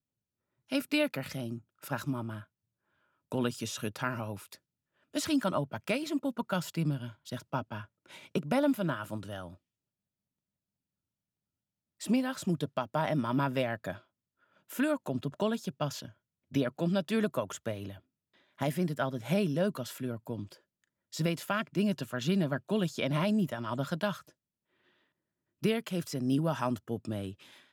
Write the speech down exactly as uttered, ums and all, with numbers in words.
Heeft Dirk er geen? Vraagt mama. Kolletje schudt haar hoofd. Misschien kan opa Kees een poppenkast timmeren, zegt papa. Ik bel hem vanavond wel. 'S Middags moeten papa en mama werken. Fleur komt op Kolletje passen. Dirk komt natuurlijk ook spelen. Hij vindt het altijd heel leuk als Fleur komt. Ze weet vaak dingen te verzinnen waar Kolletje en hij niet aan hadden gedacht. Dirk heeft zijn nieuwe handpop mee.